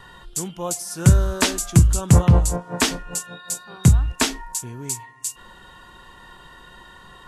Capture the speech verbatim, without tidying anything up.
Non posso giocare. Uh-huh. Oui, oui.